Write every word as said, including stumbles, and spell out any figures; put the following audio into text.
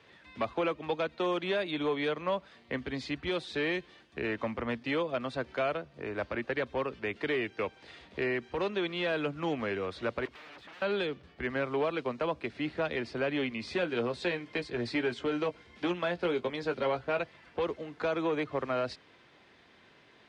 Bajó la convocatoria y el gobierno en principio se eh, comprometió a no sacar eh, la paritaria por decreto. Eh, ¿Por dónde venían los números? La paritaria nacional, en primer lugar, le contamos que fija el salario inicial de los docentes, es decir, el sueldo de un maestro que comienza a trabajar por un cargo de jornada